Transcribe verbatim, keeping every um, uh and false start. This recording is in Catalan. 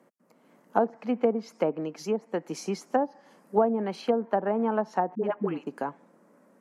Els criteris tècnics i esteticistes guanyen així el terreny a la sàtira política.